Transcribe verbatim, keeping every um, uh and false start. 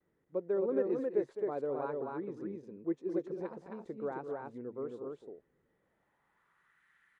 But their limit is fixed by their lack of reason, which is a capacity to grasp the universal.